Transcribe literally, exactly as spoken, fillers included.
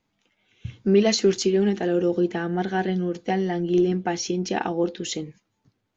Mila zortziehun eta laurogeita hamargarren urtean langileen pazientzia agortu zen.